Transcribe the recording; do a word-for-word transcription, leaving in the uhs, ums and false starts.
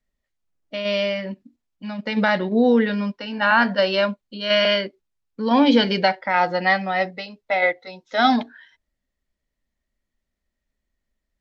é, não tem barulho, não tem nada, e é, e é longe ali da casa, né? Não é bem perto. Então,